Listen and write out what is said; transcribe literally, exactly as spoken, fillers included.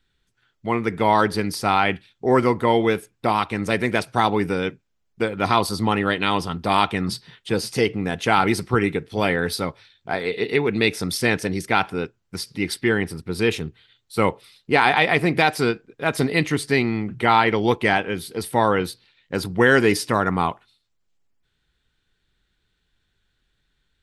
one of the guards inside, or they'll go with Dawkins. I think that's probably the, the, the house's money right now is on Dawkins just taking that job. He's a pretty good player. So uh, it, it would make some sense. And he's got the, the, the experience in the position. So yeah, I, I think that's a, that's an interesting guy to look at as, as far as, as where they start him out.